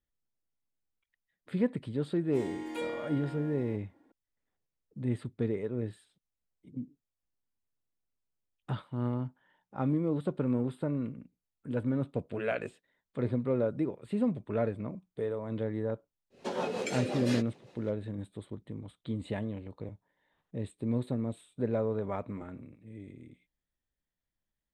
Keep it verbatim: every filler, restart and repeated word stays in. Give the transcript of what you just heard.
Fíjate que yo soy de, ay, yo soy de, de superhéroes. Y- Ajá. A mí me gusta, pero me gustan las menos populares. Por ejemplo, las, digo, sí son populares, ¿no? Pero en realidad han sido menos populares en estos últimos quince años, yo creo. Este, me gustan más del lado de Batman.